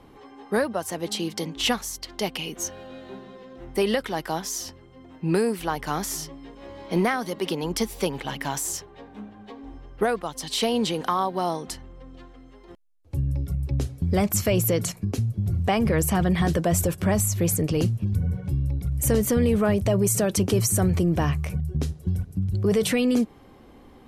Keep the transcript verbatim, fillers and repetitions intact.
robots have achieved in just decades. They look like us, move like us, and now they're beginning to think like us. Robots are changing our world. Let's face it, bankers haven't had the best of press recently. So it's only right that we start to give something back. With a training